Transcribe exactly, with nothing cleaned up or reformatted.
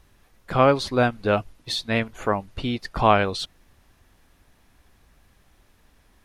Kyle's Lambda is named from Pete Kyles.